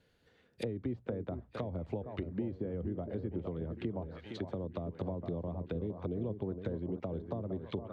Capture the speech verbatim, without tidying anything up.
Ei pisteitä, kauhea floppi, biisi ei ole hyvä, esitys oli ihan kiva. Sitten sanotaan, että valtion rahat ei riittänyt ilotulitteisiin, mitä olisi tarvittu.